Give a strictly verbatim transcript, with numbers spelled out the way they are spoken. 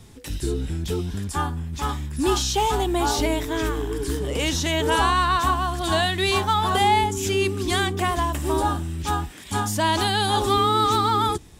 Michel aimait Gérard, et Gérard le lui rendait si bien qu'à la fin, ça ne rend